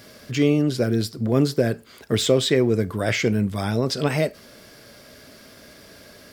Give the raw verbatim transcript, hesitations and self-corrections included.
genes, that is, the ones that are associated with aggression and violence. And I had